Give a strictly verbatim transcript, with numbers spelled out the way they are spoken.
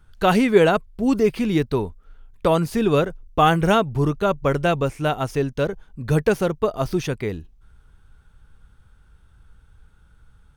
काही वेळा पू देखील येतो, टॉन्सिलवर पांढरा भुरका पडदा बसला असेल तर घटसर्प असू शकेल.